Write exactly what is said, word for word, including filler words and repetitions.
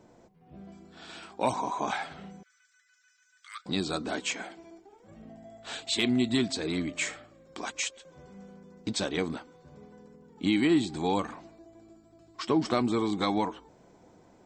Ох-охо. Незадача. Семь недель царевич плачет. И царевна. И весь двор. Что уж там за разговор?